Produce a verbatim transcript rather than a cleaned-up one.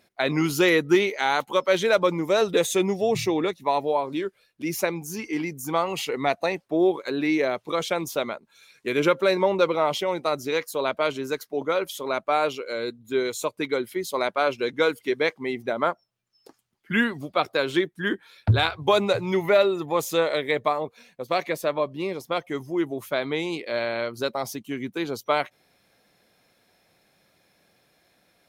à nous aider à propager la bonne nouvelle de ce nouveau show-là qui va avoir lieu les samedis et les dimanches matins pour les euh, prochaines semaines. Il y a déjà plein de monde de branchés. On est en direct sur la page des Expos Golf, sur la page euh, de Sortez Golfer, sur la page de Golf Québec, mais évidemment, plus vous partagez, plus la bonne nouvelle va se répandre. J'espère que ça va bien. J'espère que vous et vos familles, euh, vous êtes en sécurité. J'espère